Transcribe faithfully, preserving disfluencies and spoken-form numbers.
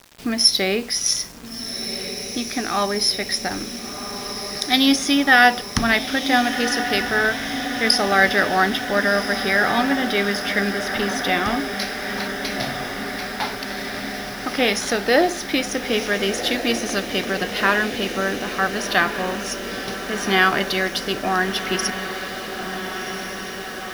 mistakes, you can always fix them. And you see that when I put down the piece of paper, there's a larger orange border over here. All I'm going to do is trim this piece down. Okay, so this piece of paper, these two pieces of paper, the pattern paper, the harvest apples, is now adhered to the orange piece of paper.